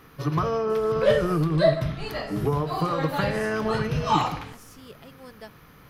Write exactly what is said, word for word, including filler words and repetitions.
What for the family?